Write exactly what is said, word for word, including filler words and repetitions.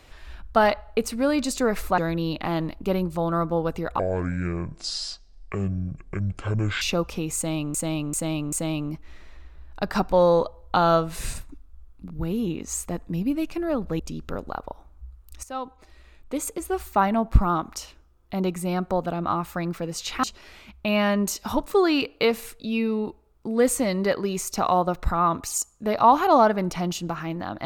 But it's really just a reflection journey and getting vulnerable with your audience and and kind of showcasing, saying, saying, saying a couple of ways that maybe they can relate deeper level. So this is the final prompt and example that I'm offering for this challenge. And hopefully if you listened at least to all the prompts, they all had a lot of intention behind them.